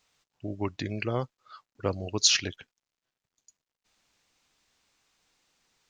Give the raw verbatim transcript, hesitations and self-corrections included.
Hugo Dingler oder Moritz Schlick.